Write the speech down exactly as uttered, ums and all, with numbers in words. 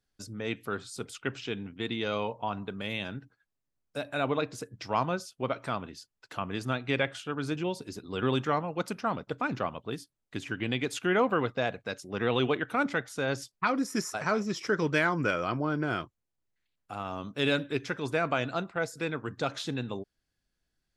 is made for subscription video on demand. And I would like to say dramas. What about comedies? The comedies not get extra residuals? Is it literally drama? What's a drama? Define drama, please, because you're going to get screwed over with that if that's literally what your contract says. How does this? How does this trickle down, though? I want to know. Um, it it trickles down by an unprecedented reduction in the